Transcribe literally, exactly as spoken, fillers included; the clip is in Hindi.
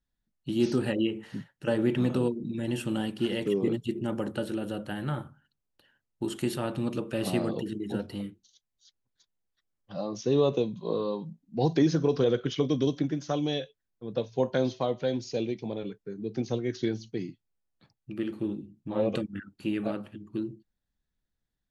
ये तो है ये। प्राइवेट में तो हाँ। मैंने सुना है कि तो एक्सपीरियंस जितना बढ़ता चला जाता है ना, उसके साथ मतलब पैसे हाँ बढ़ते चले जाते हैं। हाँ सही बात है। अ, बहुत तेजी से ग्रोथ हो जाता है। कुछ लोग तो दो तीन तीन साल में मतलब four times five times salary कमाने लगते हैं दो तीन साल के एक्सपीरियंस पे ही। बिल्कुल, मानता और हूँ मैं आपकी ये अ, बात बिल्कुल।